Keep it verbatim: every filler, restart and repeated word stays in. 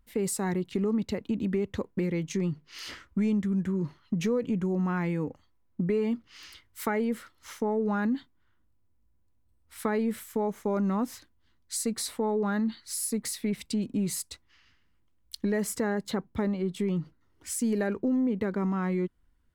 fesaare kilomita ɗiɗi be toɓɓere joyi. Windu ndu joɗi dow mayo be five four one five four four north six four one six fifty east. Lesta chappan e joyi. Silal ummi daga mayo